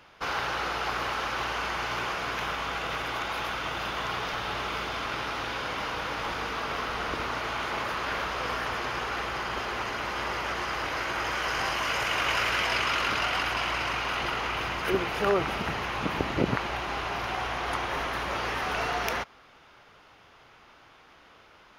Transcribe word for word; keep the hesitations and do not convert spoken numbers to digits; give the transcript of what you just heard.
Look at the killer.